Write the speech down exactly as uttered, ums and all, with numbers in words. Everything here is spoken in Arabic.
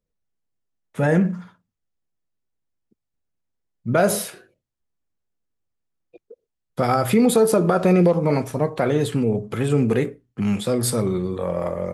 فاهم؟ بس ففي مسلسل بقى تاني برضه انا اتفرجت عليه اسمه بريزون بريك. مسلسل